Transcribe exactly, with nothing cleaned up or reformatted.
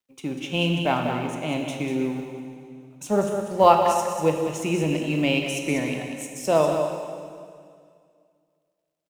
to change boundaries and to sort of flux with the season that you may experience. So